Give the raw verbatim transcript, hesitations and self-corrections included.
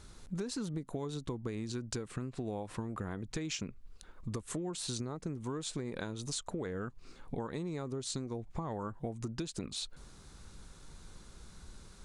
This is because it obeys a different law from gravitation. The force is not inversely as the square or any other single power of the distance.